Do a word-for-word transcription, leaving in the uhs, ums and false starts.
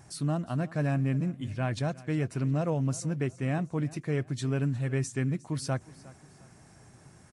sunan ana kalemlerinin ihracat ve yatırımlar olmasını bekleyen politika yapıcıların heveslerini kursak.